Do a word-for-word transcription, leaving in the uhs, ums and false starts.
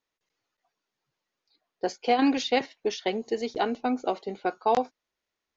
Das Kerngeschäft beschränkte sich anfangs auf den Verkauf